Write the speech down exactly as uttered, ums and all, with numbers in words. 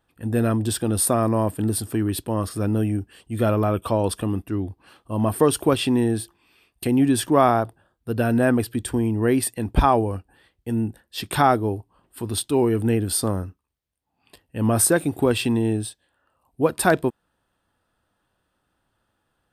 And then I'm just going to sign off and listen for your response, because I know you you got a lot of calls coming through. Uh, my first question is, can you describe the dynamics between race and power in Chicago for the story of Native Son? And my second question is, what type of